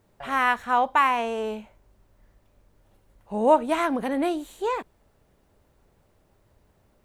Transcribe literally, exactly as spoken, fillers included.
พาเขาไปโหยากเหมือนกันนะเนี่ยเฮีย